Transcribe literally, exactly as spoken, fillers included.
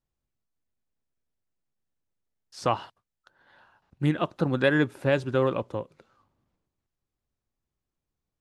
صح. مين اكتر مدرب فاز بدوري الابطال؟